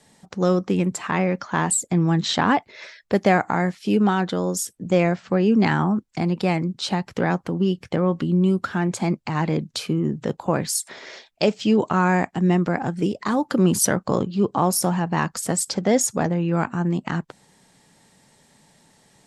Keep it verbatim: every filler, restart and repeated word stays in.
upload the entire class in one shot, but there are a few modules there for you now. And again, check throughout the week. There will be new content added to the course. If you are a member of the Alchemy Circle, you also have access to this, whether you are on the app